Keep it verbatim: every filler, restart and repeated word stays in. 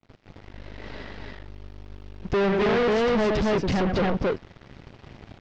There are various types of templates.